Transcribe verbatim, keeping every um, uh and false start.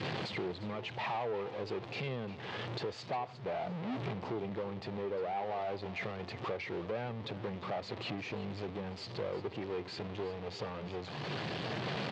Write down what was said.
muster as much power as it can to stop that, including going to NATO allies and trying to pressure them to bring prosecutions against uh, WikiLeaks and Julian Assange.